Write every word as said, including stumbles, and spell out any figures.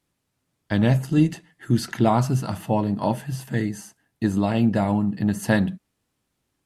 An athlete whose glasses are falling off his face is lying down in a sandpit.